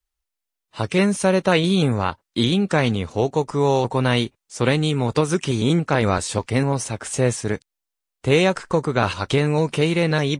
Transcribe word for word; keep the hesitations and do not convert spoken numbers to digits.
派遣された委員は委員会に報告を行い、それに基づき委員会は所見を作成する。締約国が派遣を受け入れない